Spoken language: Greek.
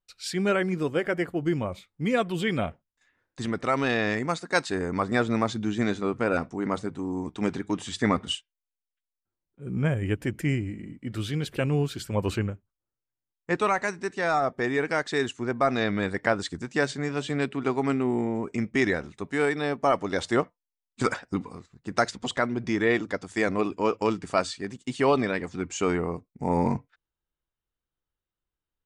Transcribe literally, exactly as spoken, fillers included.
Σήμερα είναι η δωδέκατη εκπομπή μας. Μία ντουζίνα. Τις μετράμε, είμαστε κάτσε. Μας νοιάζουν εμάς οι ντουζίνες εδώ πέρα που είμαστε του, του μετρικού του συστήματος. Ε, ναι, γιατί τι, οι ντουζίνες πιανού συστήματος είναι. Ε, τώρα κάτι τέτοια περίεργα, ξέρεις, που δεν πάνε με δεκάδες και τέτοια, συνήθως είναι του λεγόμενου Imperial, το οποίο είναι πάρα πολύ αστείο. Κοιτάξτε πώς κάνουμε derail κατευθείαν όλη, όλη, όλη τη φάση. Γιατί είχε όνειρα για αυτό το επεισόδιο ο,